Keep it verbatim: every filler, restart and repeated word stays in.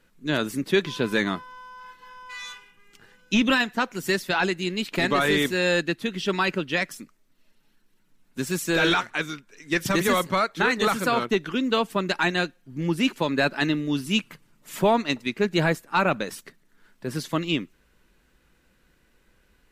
Ja, das ist ein türkischer Sänger. Ibrahim Tatlıses, für alle, die ihn nicht kennen, Ibrahim. Das ist äh, der türkische Michael Jackson. Das ist, äh, lach, also jetzt habe ich aber ein paar Nein, das ist auch der Gründer von der, einer Musikform. Der hat eine Musikform entwickelt, die heißt Arabesk. Das ist von ihm.